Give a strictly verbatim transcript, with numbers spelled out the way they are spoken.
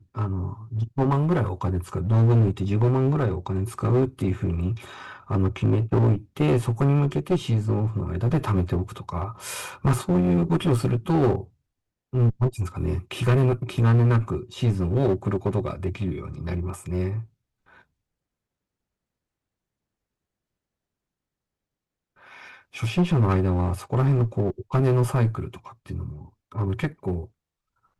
あの、じゅうごまんぐらいお金使う、道具抜いてじゅうごまんぐらいお金使うっていうふうに、あの、決めておいて、そこに向けてシーズンオフの間で貯めておくとか、まあそういう動きをすると、うん、なんていうんですかね、気兼ねなく、気兼ねなくシーズンを送ることができるようになりますね。初心者の間はそこら辺のこう、お金のサイクルとかっていうのも、あの結構